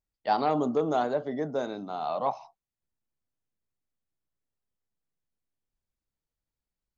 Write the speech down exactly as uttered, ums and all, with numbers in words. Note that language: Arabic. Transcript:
يعني انا من ضمن اهدافي جدا ان اروح.